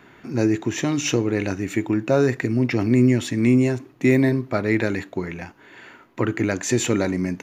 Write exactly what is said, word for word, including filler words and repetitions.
la discusión sobre las dificultades que muchos niños y niñas tienen para ir a la escuela, porque el acceso a la alimentación